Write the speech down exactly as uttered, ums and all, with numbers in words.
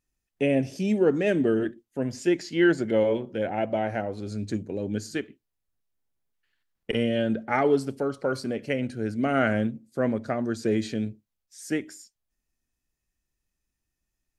And he remembered from six years ago that I buy houses in Tupelo, Mississippi. And I was the first person that came to his mind from a conversation six